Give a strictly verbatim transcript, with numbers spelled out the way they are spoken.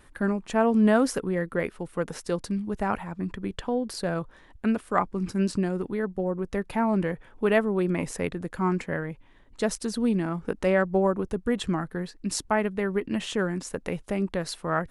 Colonel Chettle knows that we are grateful for the Stilton without having to be told so, and the Froplingtons know that we are bored with their calendar, whatever we may say to the contrary, just as we know that they are bored with the bridge markers, in spite of their written assurance that they thanked us for our